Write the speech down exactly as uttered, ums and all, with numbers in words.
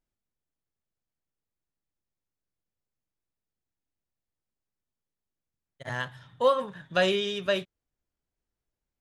Dạ. Ủa, vậy vậy